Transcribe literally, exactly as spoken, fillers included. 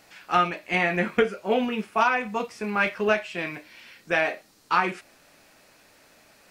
Um, and there was only five books in my collection that I